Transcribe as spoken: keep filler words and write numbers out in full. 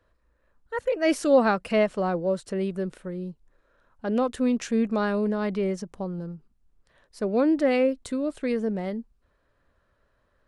I think they saw how careful I was to leave them free, and not to intrude my own ideas upon them. So one day two or three of the men